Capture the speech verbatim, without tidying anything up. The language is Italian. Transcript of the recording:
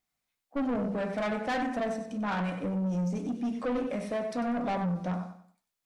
Comunque, fra l'età di tre settimane e un mese i piccoli effettuano la muta.